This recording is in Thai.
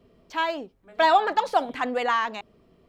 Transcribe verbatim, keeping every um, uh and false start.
ใช่แปลว่ามันต้องส่งทันเวลาไง